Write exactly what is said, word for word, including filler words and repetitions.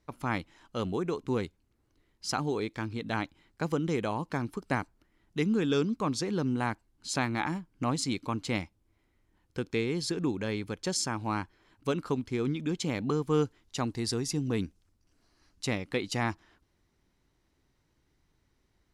gặp phải ở mỗi độ tuổi. Xã hội càng hiện đại, các vấn đề đó càng phức tạp, đến người lớn còn dễ lầm lạc, sa ngã, nói gì con trẻ. Thực tế, giữa đủ đầy vật chất xa hoa, vẫn không thiếu những đứa trẻ bơ vơ trong thế giới riêng mình. Trẻ cậy cha